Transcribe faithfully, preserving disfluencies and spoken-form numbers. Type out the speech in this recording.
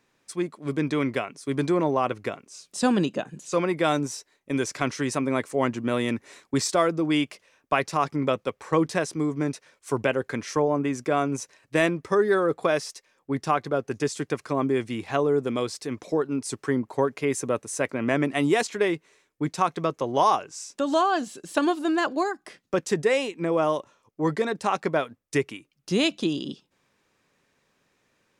This week, we've been doing guns. We've been doing a lot of guns. So many guns. So many guns in this country, something like four hundred million. We started the week by talking about the protest movement for better control on these guns. Then, per your request, we talked about the District of Columbia v. Heller, the most important Supreme Court case about the Second Amendment. And yesterday, we talked about the laws. The laws, some of them that work. But today, Noelle, we're going to talk about Dickie. Dickie?